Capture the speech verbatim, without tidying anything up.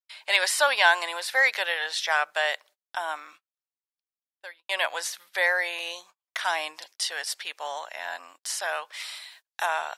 And he was so young, and he was very good at his job, but um, the unit was very kind to his people, and so uh,